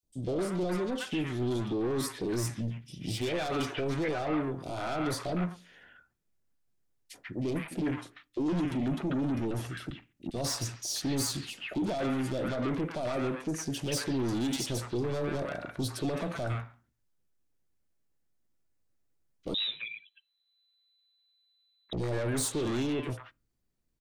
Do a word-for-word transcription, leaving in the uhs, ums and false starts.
bons graus negativos, uns dois, três, gelado, congelado a água, sabe? Bem frio, úmido, muito úmido, né? Nossa, se, se, cuidado, vai bem preparado, porque se tiver sinusite, essas coisas, vai, vai, costuma atacar. Ela é uma sorinha,